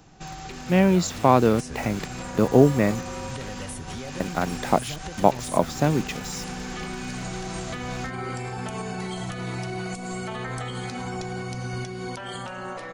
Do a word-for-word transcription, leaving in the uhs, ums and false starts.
Mary's father thanked the old man an untouched box of sandwiches.